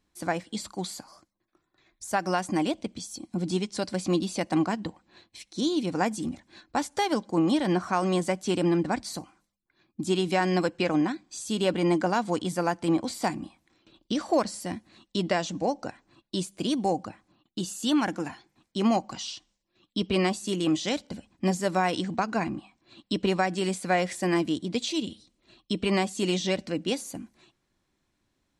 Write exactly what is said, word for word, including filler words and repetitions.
в своих искусах. Согласно летописи, в девятьсот восьмидесятом году в Киеве Владимир поставил кумира на холме за Теремным дворцом. Деревянного перуна с серебряной головой и золотыми усами, и Хорса, и Дашбога, и Стрибога, и Симоргла, и Мокош. И приносили им жертвы, называя их богами, и приводили своих сыновей и дочерей, и приносили жертвы бесам,